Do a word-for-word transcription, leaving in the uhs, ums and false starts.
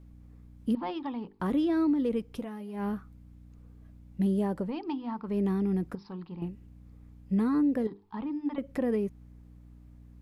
இவைகளை அறியாமல் இருக்கிறாயா? மெய்யாகவே மெய்யாகவே நான் உனக்கு சொல்கிறேன், நாங்கள் அறிந்திருக்கிறதை